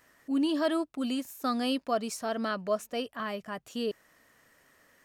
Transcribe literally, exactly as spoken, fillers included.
उनीहरू पुलिससँगै परिसरमा बस्दै आएका थिए।